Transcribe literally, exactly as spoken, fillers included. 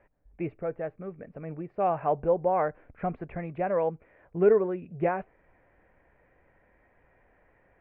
these protest movements. I mean, we saw how Bill Barr, Trump's attorney general, literally gassed